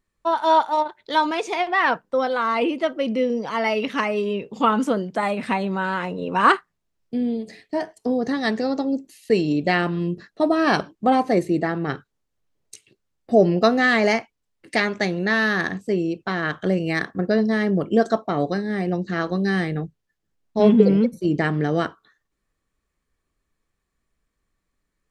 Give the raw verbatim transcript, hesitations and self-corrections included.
เออเออเออเราไม่ใช่แบบตัวร้ายที่จะไปดึงอะไรใครความสนใจใครมาอย่างงี้ปะอืมถ้าโอ้ถ้างั้นก็ต้องสีดำเพราะว่าเวลาใส่สีดำอ่ะผมก็ง่ายและการแต่งหน้าสีปากอะไรเงี้ยมันก็ง่ายหมดเลือกกระเป๋าก็ง่ายรองเท้าก็ง่ายเนาะเพราะเปลี่ยนอือหือเป็นสีดำแล้วอ่ะ